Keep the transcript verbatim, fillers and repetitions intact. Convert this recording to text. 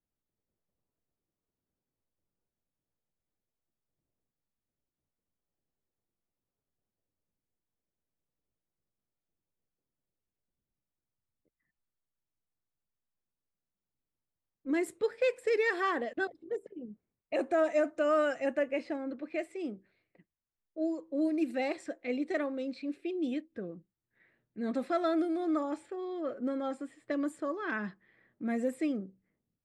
Mas por que que seria rara? Não, tipo assim, eu tô, eu tô, eu tô questionando porque assim, o, o universo é literalmente infinito. Não tô falando no nosso, no nosso sistema solar, mas assim.